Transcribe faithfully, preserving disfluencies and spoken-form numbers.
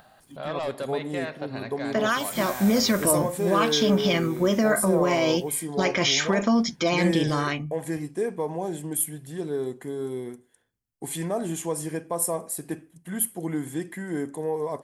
But I felt miserable watching him wither away like a shriveled dandelion. En vérité, bah moi je me suis dit euh, que au final je choisirais pas ça. C'était plus pour le vécu, euh, comment,